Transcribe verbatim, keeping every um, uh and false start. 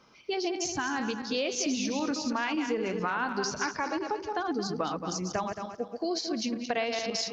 E a gente sabe que esses juros mais elevados acabam impactando os bancos. Então, o custo de empréstimos